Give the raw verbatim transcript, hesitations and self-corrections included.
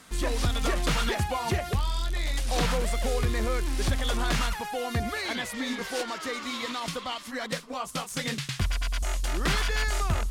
So line it up to my next bomb. All those are calling, they heard the Jekyll and Hyde man performing. Me. And that's me before my J D, and after about three I get wild, start singing. Redeemer.